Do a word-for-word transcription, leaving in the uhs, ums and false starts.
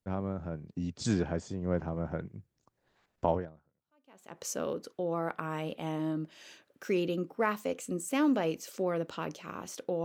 他们很一致，还是因为他们很保养？Podcast episodes, or I am creating graphics and sound bites for the podcast, or